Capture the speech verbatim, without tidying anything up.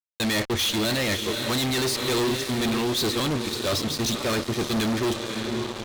jsem jako šílený, jako oni měli skvělou minulou sezónu, já jsem si říkal, jako, že to nemůžou